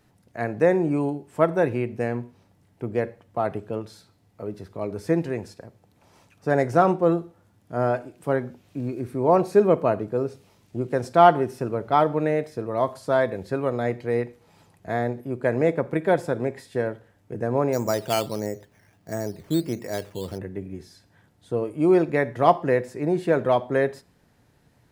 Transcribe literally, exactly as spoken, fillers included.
and then you further heat them to get particles, uh, which is called the sintering step. So, an example, uh, for if you want silver particles, you can start with silver carbonate, silver oxide and silver nitrate, and you can make a precursor mixture with ammonium bicarbonate and heat it at four hundred degrees. So, you will get droplets, initial droplets